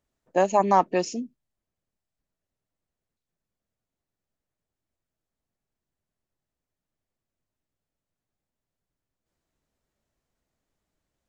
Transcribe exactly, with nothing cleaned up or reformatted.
De sen ne yapıyorsun?